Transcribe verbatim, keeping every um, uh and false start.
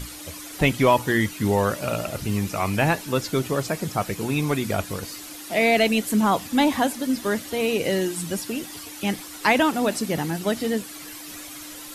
Thank you all for your uh, opinions on that. Let's go to our second topic. Aline, what do you got for us? All right, I need some help. My husband's birthday is this week, and I don't know what to get him. I've looked at his